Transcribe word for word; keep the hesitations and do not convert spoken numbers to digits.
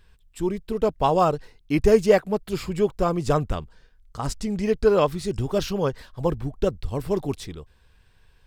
চরিত্রটা পাওয়ার এটাই যে একমাত্র সুযোগ তা আমি জানতাম। কাস্টিং ডিরেক্টরের অফিসে ঢোকার সময় আমার বুকটা ধড়ফড় করছিল।